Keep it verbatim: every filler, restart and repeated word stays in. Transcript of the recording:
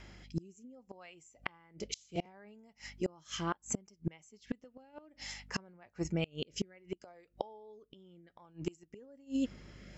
using your voice and sharing your heart-centered message with the world, come and work with me. If you're ready to go all in on visibility,